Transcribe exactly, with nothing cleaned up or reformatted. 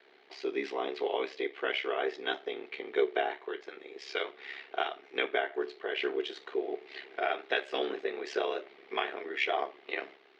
So these lines will always stay pressurized. Nothing can go backwards in these. So um, no backwards pressure, which is cool. Um, that's the only thing we sell at my homebrew shop. You know,